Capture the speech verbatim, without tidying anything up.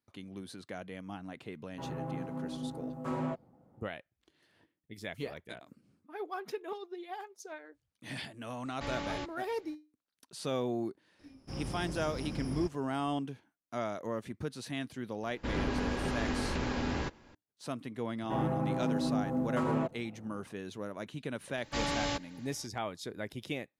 fucking lose his goddamn mind like Cate Blanchett at the end of Crystal Skull. Right. Exactly yeah. like that. Um, I want to know the answer. No, not that bad. I'm ready. So he finds out he can move around, uh, or if he puts his hand through the light bands, it affects something going on on the other side, whatever age Murph is, right? Like he can affect what's happening. And this is how it's like he can't